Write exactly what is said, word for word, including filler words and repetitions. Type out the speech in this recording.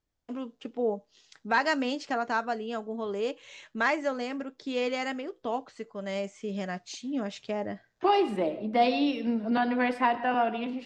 lembro, tipo, vagamente que ela tava ali em algum rolê, mas eu lembro que ele era meio tóxico, né? Esse Renatinho, acho que era. Pois é, e daí no aniversário da Laurinha a gente